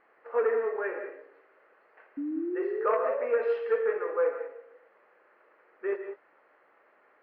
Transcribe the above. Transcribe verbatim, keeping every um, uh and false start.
Pull him away. There's got to be a stripping away. There's